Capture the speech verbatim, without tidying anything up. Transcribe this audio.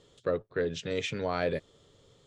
brokerage nationwide.